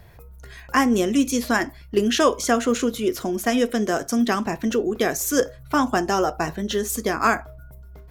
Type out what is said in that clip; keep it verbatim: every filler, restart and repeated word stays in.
按年率计算，零售销售数据从三月份的增长 百分之五点四 放缓到了 百分之四点二。